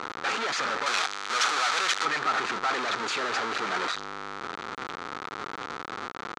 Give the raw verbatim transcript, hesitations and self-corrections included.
La I A se repone. Los jugadores pueden participar en las misiones adicionales.